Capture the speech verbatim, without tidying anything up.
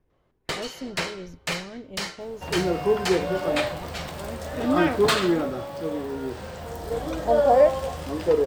Helsinger was born in Holzminden. 정말?